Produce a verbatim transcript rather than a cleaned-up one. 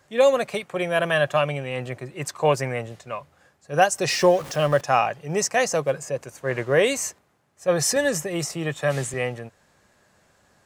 You don't want to keep putting that amount of timing in the engine because it's causing the engine to knock. So that's the short-term retard. In this case, I've got it set to three degrees. So as soon as the E C U determines the engine,